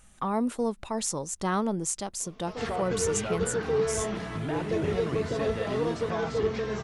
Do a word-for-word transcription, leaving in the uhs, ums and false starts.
armful of parcels down on the steps of Doctor Forbes's handsome house. Matthew Henry said that in this passage,